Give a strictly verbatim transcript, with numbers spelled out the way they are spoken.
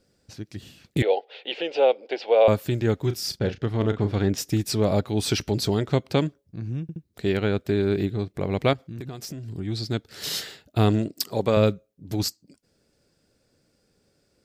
Das ist wirklich... Ja, ich finde das war, finde ich, ein gutes Beispiel von einer Konferenz, die zwar auch große Sponsoren gehabt haben. Mhm. Karriere, Ego, bla bla bla, mhm. die ganzen, oder Usersnap. Ähm, aber wo es